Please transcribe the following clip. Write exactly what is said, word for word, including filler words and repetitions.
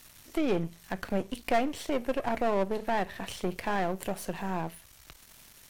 dyn ac mae ugain llyfr ar ôl i'r ferch allu cael dros yr haf.